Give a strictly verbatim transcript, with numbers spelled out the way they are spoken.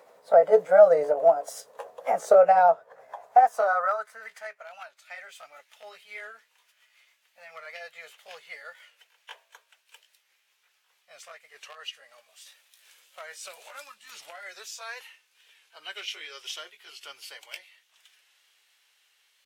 So I did drill these at once. And so now, that's uh, relatively tight, but I want it tighter, so I'm going to pull here. And then what I got to do is pull here. And it's like a guitar string almost. Alright, so what I'm going to do is wire this side. I'm not going to show you the other side because it's done the same way.